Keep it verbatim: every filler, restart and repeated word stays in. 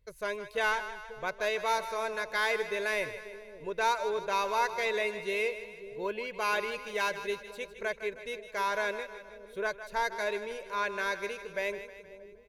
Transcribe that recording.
संख्या बतयबासँ नकारि देलनि मुदा ओ दावा कयलनि जे गोलीबारीक यादृच्छिक प्रकृतिक कारण सुरक्षाकर्मी आ नागरिक बैंक